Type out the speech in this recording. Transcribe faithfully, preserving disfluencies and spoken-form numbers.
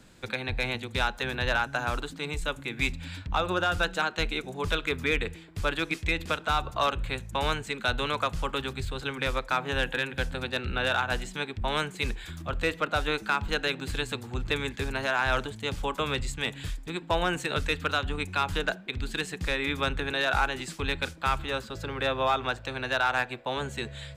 कहीं ना कहीं जो कि आते हुए नजर आता है। और दोस्तों इन्हीं सब के बीच आपको बताता चाहते हैं कि एक होटल के बेड पर जो कि तेज प्रताप और पवन सिंह का दोनों का फोटो जो कि सोशल मीडिया पर काफ़ी ज़्यादा ट्रेंड करते हुए नजर आ रहा है, जिसमें कि पवन सिंह और तेज प्रताप जो कि काफ़ी ज़्यादा एक दूसरे से घुलते मिलते हुए नजर आए। और दोस्तों ये फोटो में जिसमें जो कि पवन सिंह और तेज प्रताप जो कि काफ़ी ज़्यादा एक दूसरे से करीबी बनते हुए नजर आ रहे हैं, जिसको लेकर काफ़ी ज़्यादा सोशल मीडिया बवाल मचते हुए नजर आ रहा है कि पवन सिंह